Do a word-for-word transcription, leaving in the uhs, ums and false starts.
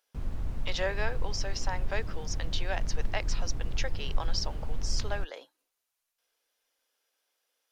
Ejogo also sang vocals and duets with ex-husband Tricky on a song called "Slowly".